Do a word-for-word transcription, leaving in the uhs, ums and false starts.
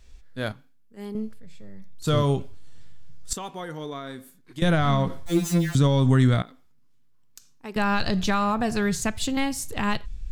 Yeah. Then for sure. So, softball your whole life. Get out. eighteen years old. Where are you at? I got a job as a receptionist at